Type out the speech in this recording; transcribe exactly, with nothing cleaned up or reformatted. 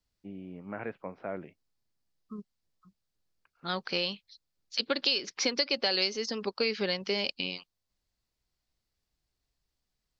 y más responsable. Ah, ok. Sí, porque siento que tal vez es un poco diferente en,